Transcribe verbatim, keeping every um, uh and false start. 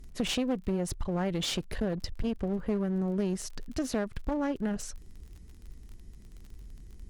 so she would be as polite as she could to people who in the least deserved politeness.